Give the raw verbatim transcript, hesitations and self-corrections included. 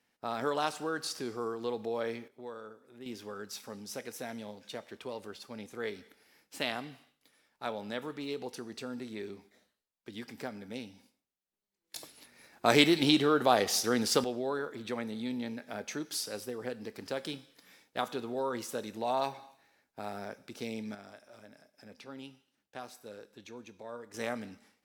Uh, her last words to her little boy were these words from Second Samuel chapter twelve, verse twenty-three. Sam, I will never be able to return to you, but you can come to me. Uh, he didn't heed her advice. During the Civil War, he joined the Union uh, troops as they were heading to Kentucky. After the war, he studied law, uh, became uh, an, an attorney, passed the, the Georgia bar exam, and